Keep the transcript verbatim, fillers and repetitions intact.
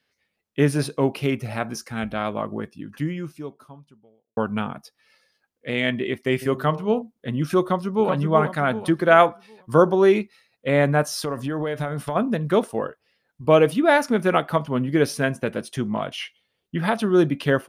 Is this okay to have this kind of dialogue with you? Do you feel comfortable or not? And if they feel comfortable and you feel comfortable, comfortable and you want to kind of duke it out verbally, and that's sort of your way of having fun, then go for it. But if you ask them if they're not comfortable and you get a sense that that's too much, you have to really be careful